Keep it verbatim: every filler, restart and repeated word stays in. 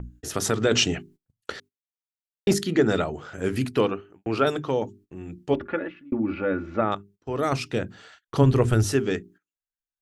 Państwa serdecznie. Ukraiński generał Wiktor Murzenko podkreślił, że za porażkę kontrofensywy